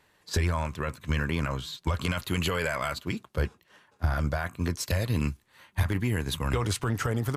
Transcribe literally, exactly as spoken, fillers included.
City Hall and throughout the community. And I was lucky enough to enjoy that last week, but I'm back in good stead and happy to be here this morning. Go to spring training for the